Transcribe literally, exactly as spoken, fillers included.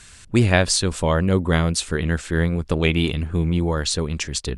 We have so far no grounds for interfering with the lady in whom you are so interested.